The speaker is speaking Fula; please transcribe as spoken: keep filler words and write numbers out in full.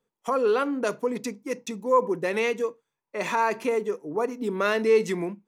hollanda politique ƴetti goobu daneejo e haakeejo waɗi ɗi maandeeji mum